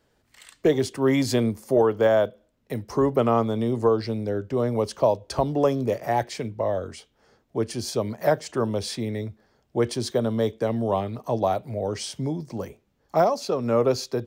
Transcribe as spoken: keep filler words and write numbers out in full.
Biggest reason for that improvement on the new version, they're doing what's called tumbling the action bars, which is some extra machining, which is going to make them run a lot more smoothly. I also noticed a